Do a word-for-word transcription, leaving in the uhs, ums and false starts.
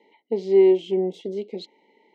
j'ai je me suis dit que